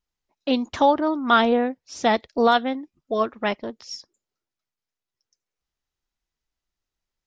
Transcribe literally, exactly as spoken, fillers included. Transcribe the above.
In total Meyer set eleven world records.